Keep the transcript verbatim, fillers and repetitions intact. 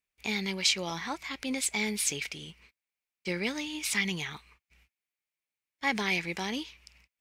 And I wish you all health, happiness, and safety. Dear Really signing out. Bye-bye, everybody.